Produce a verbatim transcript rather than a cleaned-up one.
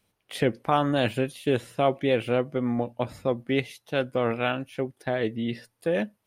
"Czy pan życzy sobie, żebym mu osobiście doręczył te listy?"